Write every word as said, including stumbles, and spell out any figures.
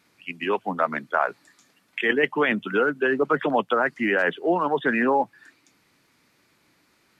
Quindío fundamental. ¿Qué le cuento? Yo le digo pues como tres actividades. Uno, hemos tenido